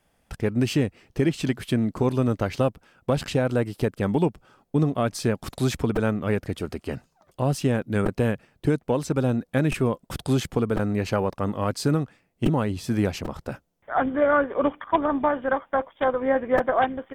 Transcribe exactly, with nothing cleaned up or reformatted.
Qerindishi tirikchilik uchun Korlini tashlab, boshqa shaharlarga ketgan bo'lib, uning ochisi qutqizish puli bilan hayot kechirdi ekan. Asiya navbatda to'rt bolasi bilan ana shu qutqizish puli bilan yashayotgan ochisining himoyasida yashamoqda.